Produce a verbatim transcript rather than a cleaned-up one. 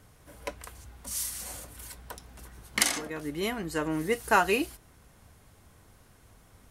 Regardez bien, nous avons huit carrés.